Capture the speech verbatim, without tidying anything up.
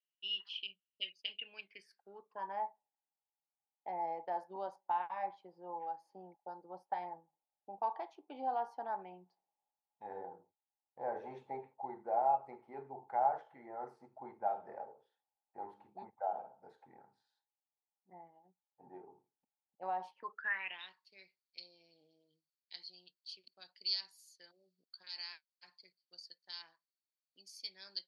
Teve sempre muita escuta, né, eh, das duas partes ou, assim, quando você tá em com qualquer tipo de relacionamento. É. É, a gente tem que cuidar, tem que educar as crianças e cuidar delas. Temos que Hum. cuidar das crianças. É. Entendeu? Eu acho que o caráter, eh, a gente tipo, a criação, o caráter que você tá ensinando